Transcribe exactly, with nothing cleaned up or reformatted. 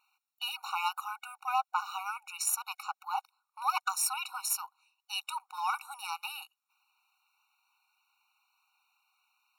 এই ভাড়াঘৰটোৰ পৰা পাহাৰৰ দৃশ্য দেখা পোৱাত মই আচৰিত হৈছো। এইটো বৰ ধুনীয়া দেই।